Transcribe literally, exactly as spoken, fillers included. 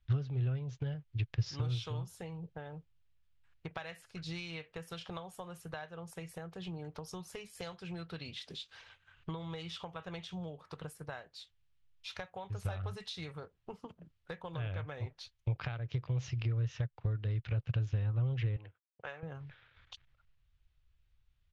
Duas milhões, né? De No pessoas show, lá. sim, é. E parece que de pessoas que não são da cidade eram seiscentos mil. Então são seiscentos mil turistas num mês completamente morto para a cidade. Acho que a conta sai Exato. positiva, É, o, economicamente. o cara que conseguiu esse acordo aí pra trazer ela é um gênio. É mesmo.